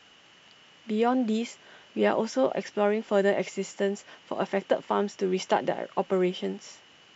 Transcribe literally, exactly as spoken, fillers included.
beyond these we are also exploring further assistance for affected farms to restart their operations